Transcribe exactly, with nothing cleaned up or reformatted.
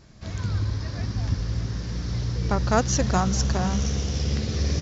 пока цыганская